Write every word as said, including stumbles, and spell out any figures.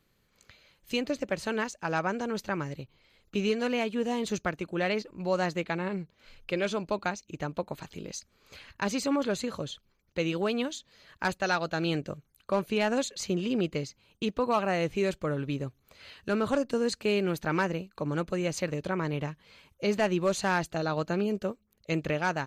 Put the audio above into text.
Cientos de personas alabando a nuestra Madre, pidiéndole ayuda en sus particulares bodas de Canaán, que no son pocas y tampoco fáciles. Así somos los hijos, pedigüeños hasta el agotamiento, confiados sin límites y poco agradecidos por olvido. Lo mejor de todo es que nuestra Madre, como no podía ser de otra manera, es dadivosa hasta el agotamiento, entregada